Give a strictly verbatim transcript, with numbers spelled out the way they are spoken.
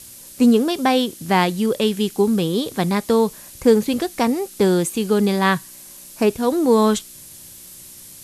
Vì những máy bay và u a vê của Mỹ và NATO thường xuyên cất cánh từ Sigonella, hệ thống Morse